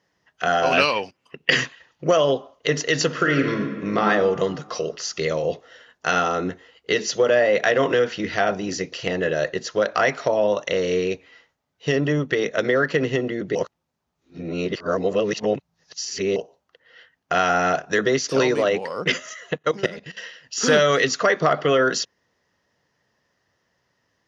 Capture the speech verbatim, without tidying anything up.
Uh, oh no. Well, it's it's a pretty mild on the cult scale. Um, it's what I I don't know if you have these in Canada. It's what I call a Hindu ba American Hindu ba uh, they're Tell basically me like more. okay. So it's quite popular.